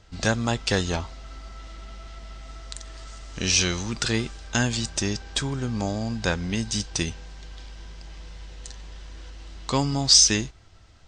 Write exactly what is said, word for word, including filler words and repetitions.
Dhammakaya. Je voudrais inviter tout le monde à méditer. Commencez